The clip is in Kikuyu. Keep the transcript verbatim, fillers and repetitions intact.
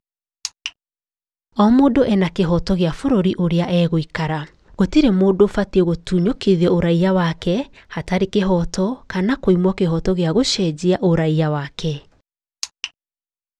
O mũndũ ena kĩhoto gĩa bũrũri ũrĩa egũikara. Gũtirĩ mũndũ ũbatiĩ gũtunyũkithio ũraiya wake hatarĩ kĩhoto kana kũimwo kĩhoto gĩa gũcenjia ũraiya wake.